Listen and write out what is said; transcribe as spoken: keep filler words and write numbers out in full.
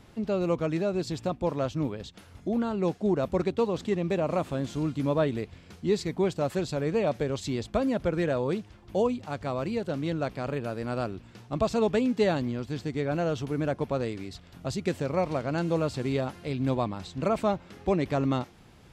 de localidades está por las nubes. Una locura, porque todos quieren ver a Rafa en su último baile. Y es que cuesta hacerse la idea, pero si España perdiera hoy, hoy acabaría también la carrera de Nadal. Han pasado veinte años desde que ganara su primera Copa Davis, así que cerrarla ganándola sería el no va más. Rafa pone calma